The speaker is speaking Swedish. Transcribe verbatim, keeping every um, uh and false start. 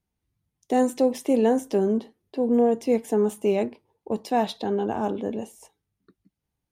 Den stod stilla en stund, tog några tveksamma steg och tvärstannade alldeles.